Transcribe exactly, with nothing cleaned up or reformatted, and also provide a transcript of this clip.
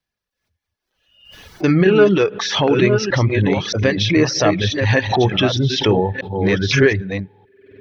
The Miller Lux Holdings Company eventually established a headquarters and store near the tree.